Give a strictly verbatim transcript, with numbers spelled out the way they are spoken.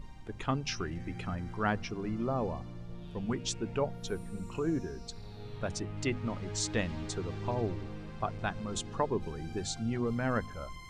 The country became gradually lower, from which the doctor concluded that it did not extend to the pole, but that most probably this new America